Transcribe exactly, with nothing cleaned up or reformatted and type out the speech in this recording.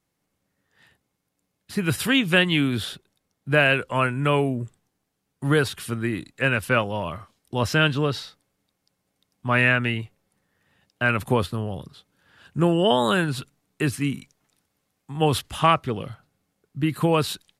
See, the three venues that are no risk for the N F L are Los Angeles, Miami, and, of course, New Orleans. New Orleans is the most popular because